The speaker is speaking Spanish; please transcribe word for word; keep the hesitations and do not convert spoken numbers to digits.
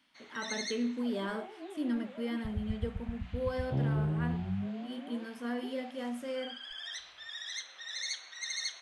Aparte del cuidado, si no me cuidan al niño, ¿yo cómo puedo trabajar? Y, y no sabía qué hacer.